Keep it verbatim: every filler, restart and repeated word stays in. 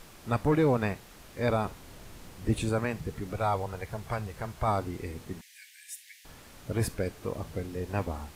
Napoleone era decisamente più bravo nelle campagne campali e degli terrestri rispetto a quelle navali.